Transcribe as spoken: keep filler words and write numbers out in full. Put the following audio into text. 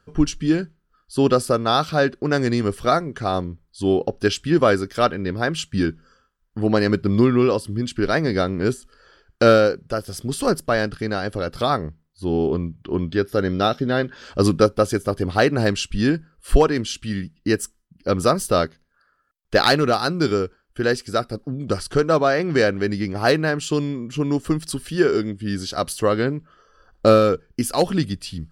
Liverpool-Spiel, so dass danach halt unangenehme Fragen kamen, so ob der Spielweise, gerade in dem Heimspiel, wo man ja mit einem null null aus dem Hinspiel reingegangen ist, äh, das, das musst du als Bayern-Trainer einfach ertragen. So, und, und jetzt dann im Nachhinein, also dass, dass jetzt nach dem Heidenheim-Spiel, vor dem Spiel, jetzt am Samstag, der ein oder andere vielleicht gesagt hat, uh, das könnte aber eng werden, wenn die gegen Heidenheim schon, schon nur fünf zu vier irgendwie sich abstruggeln, äh, ist auch legitim.